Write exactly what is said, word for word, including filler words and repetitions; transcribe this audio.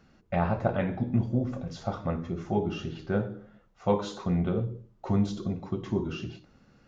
Er hatte einen guten Ruf als Fachmann für Vorgeschichte, Volkskunde, Kunst- und Kulturgeschichte.